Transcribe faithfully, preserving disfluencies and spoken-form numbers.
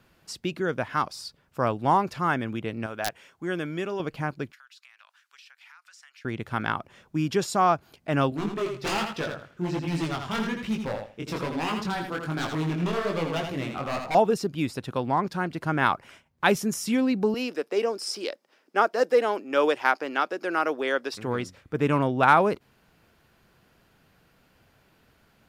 Speaker of the House for a long time, and we didn't know that. We were in the middle of a Catholic Church scandal, which took half a century to come out. We just saw an Olympic doctor who was abusing one hundred people. It took a long time for it to come out. We're in the middle of a reckoning about all this abuse that took a long time to come out. I sincerely believe that they don't see it. Not that they don't know it happened, not that they're not aware of the stories, mm-hmm. but they don't allow it